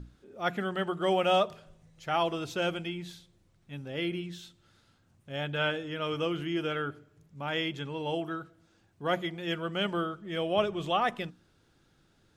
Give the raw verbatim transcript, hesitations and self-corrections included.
I can remember growing up, child of the seventies, in the eighties, and, uh, you know, those of you that are my age and a little older, recognize and remember, you know, what it was like. And